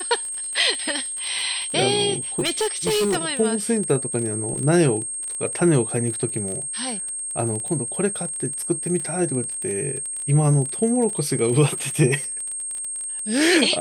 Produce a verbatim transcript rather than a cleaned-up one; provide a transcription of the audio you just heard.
で、あええ、の、こめちゃくちゃいいと一緒にホームセ思います。ンターとかにあの、苗をとか種を買いに行くときも、はい。あの、今度これ買って作ってみたいとか言ってて、今あの、トウモロコシが植わってて、うえ、え、